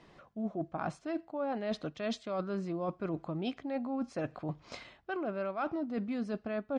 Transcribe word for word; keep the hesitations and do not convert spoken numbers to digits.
uhu pastve koja nešto češće odlazi u operu komik nego u crkvu. Vrlo je verovatno da je bio zaprepašćen